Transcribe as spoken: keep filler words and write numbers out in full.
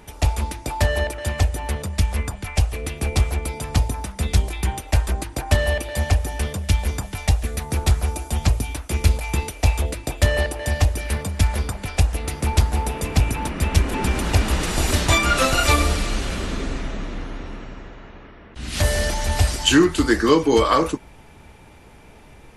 Due to the global auto